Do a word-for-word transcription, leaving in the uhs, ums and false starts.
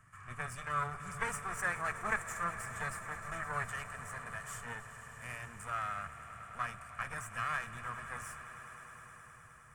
Because, you know, he's basically saying, like, what if Trunks just put Leroy Jenkins into that shit and, uh, like, I guess died, you know, because